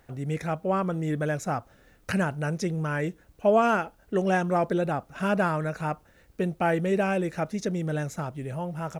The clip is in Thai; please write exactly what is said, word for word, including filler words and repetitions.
ดีไหมครับว่ามันมีแมลงสาบขนาดนั้นจริงไหมเพราะว่าโรงแรมเราเป็นระดับห้าดาวนะครับเป็นไปไม่ได้เลยครับที่จะมีแมลงสาบอยู่ในห้องพักครับ